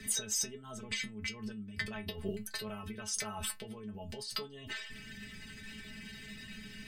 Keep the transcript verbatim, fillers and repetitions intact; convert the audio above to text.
cez sedemnásťročnú Jordan McBrideovú, ktorá vyrastá v povojnovom Bostone.